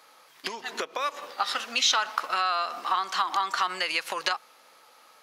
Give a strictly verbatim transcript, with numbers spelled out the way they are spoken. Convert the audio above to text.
Դու կպավ։ Ախր մի շարք անգամներ, երբ որ դա